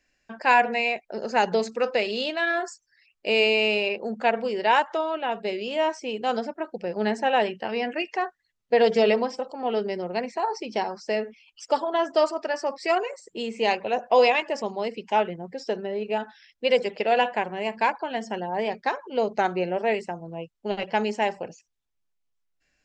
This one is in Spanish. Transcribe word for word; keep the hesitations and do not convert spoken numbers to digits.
carne, o sea, dos proteínas, eh, un carbohidrato, las bebidas y no, no se preocupe, una ensaladita bien rica, pero yo le muestro como los menús organizados y ya usted escoja unas dos o tres opciones y si algo, las- obviamente son modificables, ¿no? Que usted me diga, mire, yo quiero la carne de acá con la ensalada de acá, lo también lo revisamos, no hay, no hay camisa de fuerza.